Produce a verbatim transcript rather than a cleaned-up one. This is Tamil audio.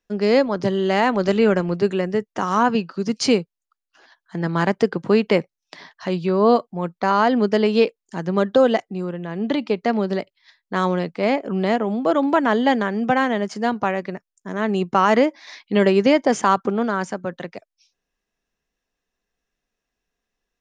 அங்க முதல்ல முதலையோட முதுகுலருந்து தாவி குதிச்சு, அந்த மரத்துக்கு போயிட்டு, "ஐயோ! முட்டாள் முதலையே! அது மட்டும் இல்ல. நீ ஒரு நன்றி கெட்ட முதலை. நான் உனக்கு உன்ன ரொம்ப ரொம்ப நல்ல நண்பனா நெனச்சு தான் பழகுனேன். ஆனா நீ பாரு, என்னோட இதயத்த சாப்பிடணும்னு ஆசைப்பட்டுருக்க."